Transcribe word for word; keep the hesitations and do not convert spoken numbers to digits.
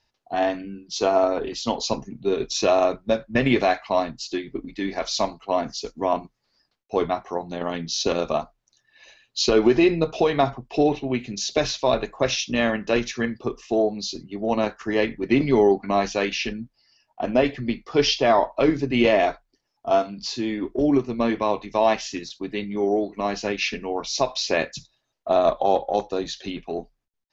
And uh, it's not something that uh, many of our clients do, but we do have some clients that run POIMAPA on their own server. So within the POIMAPA portal, we can specify the questionnaire and data input forms that you want to create within your organization, and they can be pushed out over the air um, to all of the mobile devices within your organization or a subset uh, of, of those people.